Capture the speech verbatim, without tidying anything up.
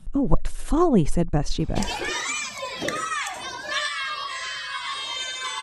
Oh, what folly, said Bathsheba.